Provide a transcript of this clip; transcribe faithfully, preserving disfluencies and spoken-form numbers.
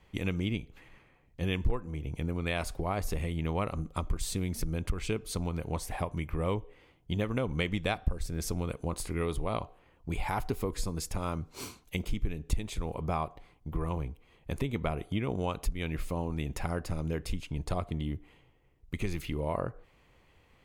in a meeting, an important meeting. And then when they ask why, I say, hey, you know what? I'm I'm pursuing some mentorship, someone that wants to help me grow. You never know. Maybe that person is someone that wants to grow as well. We have to focus on this time and keep it intentional about growing. And think about it. You don't want to be on your phone the entire time they're teaching and talking to you, because if you are,